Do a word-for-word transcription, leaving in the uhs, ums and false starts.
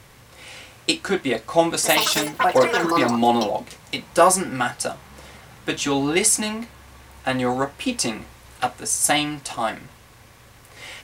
It could be a conversation or it could be a monologue. It doesn't matter. But you're listening and you're repeating at the same time.